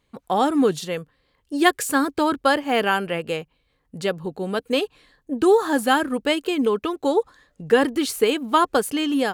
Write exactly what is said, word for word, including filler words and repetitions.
اور مجرم یکساں طور پر حیران رہ گئے جب حکومت نے دو ہزار روپے کے نوٹوں کو گردش سے واپس لے لیا۔